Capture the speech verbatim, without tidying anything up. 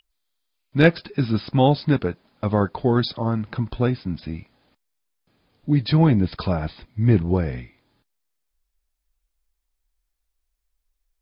Next is a small snippet of our course on complacency. We joined this class midway.